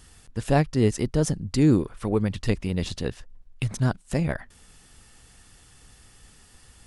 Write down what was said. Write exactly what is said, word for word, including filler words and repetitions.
The fact is, it doesn't do for women to take the initiative. It's not fair.